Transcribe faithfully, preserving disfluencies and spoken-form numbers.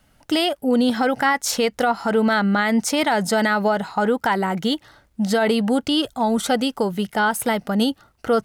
ले उनीहरूका क्षेत्रहरूमा मान्छे र जनावरहरूका लागि जडीबुटी औषधिको विकासलाई पनि प्रोत्साहित